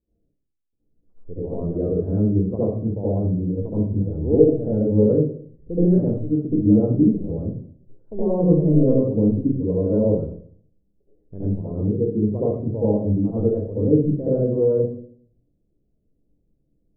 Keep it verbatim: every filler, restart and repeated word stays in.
If, on the other hand, the instructions fall in the assumptions and roles category, then your emphasis should be on these points, along with any other points you feel are relevant. And finally, if the instructions fall in the other explanations category,